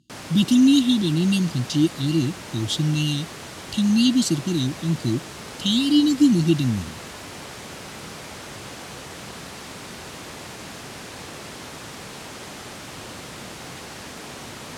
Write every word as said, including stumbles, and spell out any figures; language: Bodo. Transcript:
बिथांनि हाबानि नेमखान्थि आरो बावसोमनाया थांनाय बोसोरफोराव आंखौ थारैनो गोमोहोदोंमोन।